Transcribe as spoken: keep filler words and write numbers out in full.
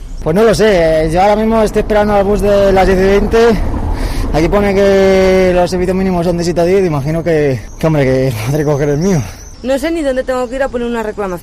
Pues no lo sé, yo ahora mismo estoy esperando al bus de las diez y veinte. Aquí pone que los servicios mínimos son de siete a diez, imagino que, que hombre, que podré coger el mío. No sé ni dónde tengo que ir a poner una reclamación.